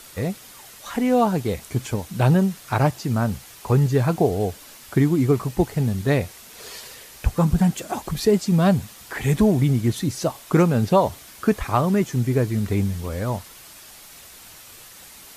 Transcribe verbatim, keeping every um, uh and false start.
화려하게 그쵸. 나는 알았지만 건재하고 그리고 이걸 극복했는데 독감보단 조금 세지만 그래도 우린 이길 수 있어. 그러면서 그 다음에 준비가 지금 돼 있는 거예요.